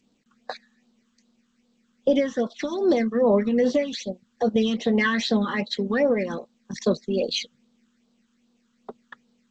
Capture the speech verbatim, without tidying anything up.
It is a full member organization of the International Actuarial Association.